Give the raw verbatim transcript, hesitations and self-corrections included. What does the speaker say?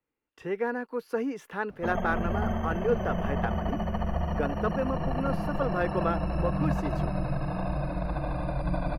ठेगानाको सही स्थान फेला पार्नमा अन्योलता भए तापनि गन्तव्यमा पुग्न सफल भएकोमा म खुसी छु।